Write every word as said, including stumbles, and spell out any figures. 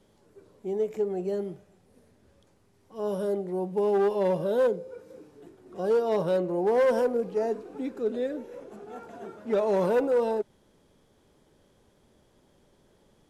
اینه که میگن آهن ربا و آهن. آیا آهن ربا آهن رو جذب میکنه یا آهن آهن؟